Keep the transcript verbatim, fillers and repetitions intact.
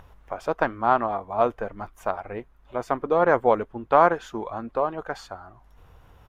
Passata in mano a Walter Mazzarri, la Sampdoria vuole puntare su Antonio Cassano.